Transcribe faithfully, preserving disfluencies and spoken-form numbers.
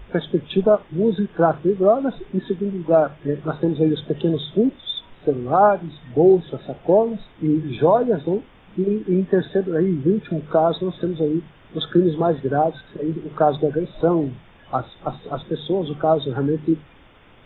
perspectiva uso e tráfico de drogas. Em segundo lugar, nós temos aí os pequenos furtos, celulares, bolsas, sacolas e joias, né? E em terceiro, aí, em último caso, nós temos aí os crimes mais graves, que é o caso da agressão às, às, às pessoas, o caso realmente